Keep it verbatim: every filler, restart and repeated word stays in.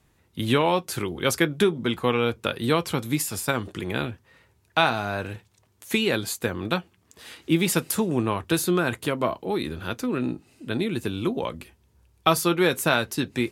Jag tror, jag ska dubbelkolla detta. Jag tror att vissa samplingar är felstämda. I vissa tonarter så märker jag bara, oj, den här tonen, den är ju lite låg. Alltså du vet så här, typ i